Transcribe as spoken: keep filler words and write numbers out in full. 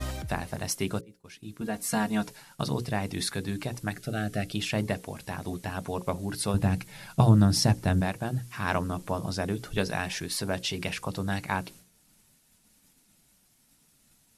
Felfedezték a titkos épületszárnyat, az ott rejtőzködőket megtalálták és egy deportáló táborba hurcolták, ahonnan szeptemberben, három nappal azelőtt, hogy az első szövetséges katonák át